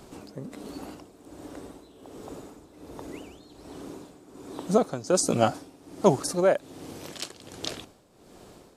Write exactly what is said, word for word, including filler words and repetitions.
I think. It's not consistent enough. Oh, look at that.